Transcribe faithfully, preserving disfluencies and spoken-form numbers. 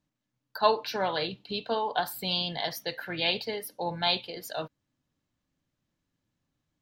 Culturally, people are seen as the creators or makers of